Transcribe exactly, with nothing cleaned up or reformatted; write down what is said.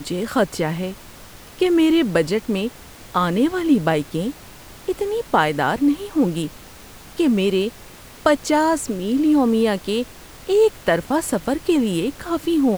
مجھے خدشہ ہے کہ میرے بجٹ میں آنے والی بائیکیں اتنی پائیدار نہیں ہوں گی کہ میرے پچاس میل یومیہ کے ایک طرفہ سفر کے لیے کافی ہوں۔